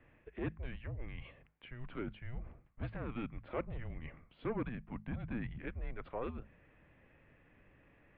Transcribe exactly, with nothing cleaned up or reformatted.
attende juni tyve treogtyve. Hvis det havde været den trettende juni, så var det på denne dag i atten enogtredive.